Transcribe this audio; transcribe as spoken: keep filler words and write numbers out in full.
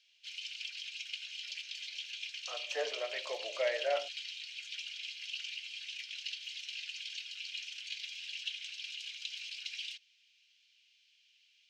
Antzezlaneko bukaera